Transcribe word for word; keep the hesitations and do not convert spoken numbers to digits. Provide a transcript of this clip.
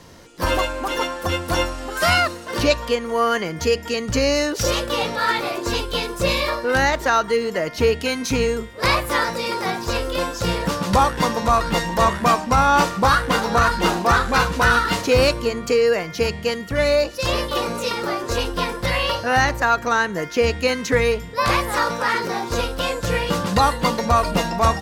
Chicken one and chicken two. Chicken one and chicken two. Let's all do the chicken chew. Let's all do the chicken chew. Bark, bark, bark, bark, bark, bark, bark, bark, bark, bark, bark, bark, bark. Chicken two and chicken three. Chicken two and chicken three. Let's all climb the chicken tree. Let's all climb the chicken tree. Bark, bark, bark, bark, bark.